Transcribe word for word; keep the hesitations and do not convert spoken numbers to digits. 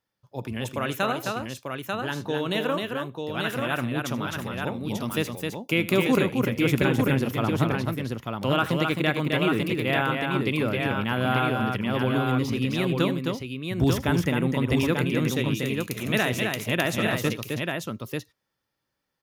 Opiniones, opiniones polarizadas, polarizadas, polarizadas blanco o negro, negro, blanco o negro, te van a generar mucho más, a generar mucho entonces, más. Entonces, ¿qué, qué ocurre? ocurre? Incentivos y penalizaciones de los que hablamos. Toda la gente que crea contenido y que crea contenido de determinado volumen de seguimiento buscan tener un contenido que tiene un contenido que genera eso, era eso, entonces